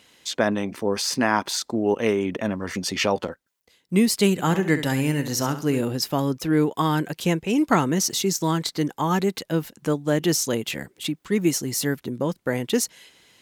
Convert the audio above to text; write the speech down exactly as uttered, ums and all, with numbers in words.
spending for SNAP, school aid, and emergency shelter. New State Auditor Diana DiZoglio has followed through on a campaign promise. She's launched an audit of the legislature. She previously served in both branches.